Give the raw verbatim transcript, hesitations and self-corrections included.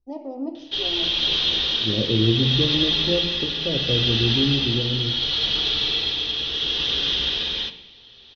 Ne bölmek istiyorum açıkçası. Ya öyle bir şey olması çok daha fazla dediğim gibi yani